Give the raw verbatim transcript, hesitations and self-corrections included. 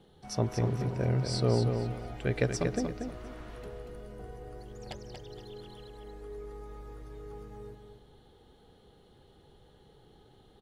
something, something there. there. So, so do I get, do I something? get something?